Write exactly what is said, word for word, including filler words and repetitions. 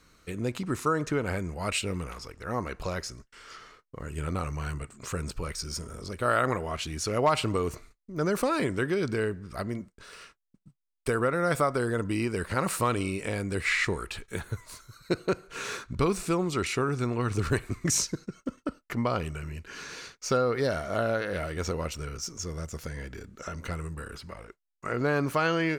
and they keep referring to it. And I hadn't watched them, and I was like, they're on my Plex, and or you know, not on mine, but friends' Plexes. And I was like, all right, I'm gonna watch these. So I watched them both, and they're fine. They're good. They're, I mean, they're better than I thought they were gonna be. They're kind of funny, and they're short. Both films are shorter than Lord of the Rings combined. I mean, so yeah, uh, yeah. I guess I watched those. So that's a thing I did. I'm kind of embarrassed about it. And then finally,